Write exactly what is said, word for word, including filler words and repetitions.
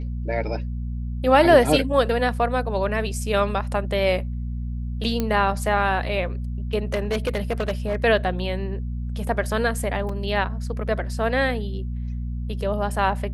la verdad. Igual lo Ahí, decís ahora, mu- de una forma como con una visión bastante linda, o sea, eh, que entendés que tenés que proteger, pero también que esta persona será algún día su propia persona y, y que vos vas a afectar